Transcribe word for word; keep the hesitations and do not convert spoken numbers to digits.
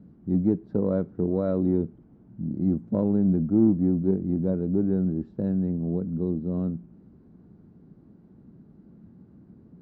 you get so after a while you you fall in the groove. You get, you got a good understanding of what goes on.